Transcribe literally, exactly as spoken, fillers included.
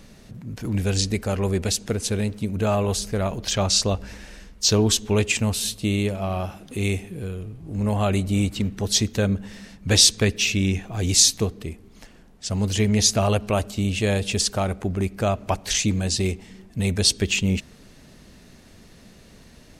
Univerzity Karlovy bezprecedentní událost, která otřásla celou společností a i u mnoha lidí tím pocitem bezpečí a jistoty. Samozřejmě stále platí, že Česká republika patří mezi nejbezpečnější.